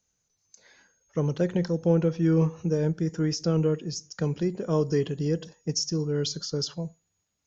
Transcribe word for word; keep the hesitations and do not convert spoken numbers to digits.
From a technical point of view, the M P three standard is completely outdated, yet it's still very successful.